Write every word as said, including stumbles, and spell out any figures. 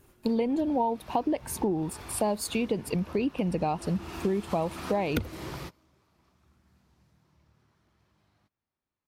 Lindenwold Public Schools serve students in pre-kindergarten through twelfth grade.